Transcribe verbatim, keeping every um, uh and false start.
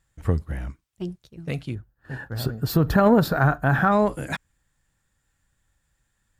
program. Thank you. Thank you. Thank you for having so, us. So tell us uh, how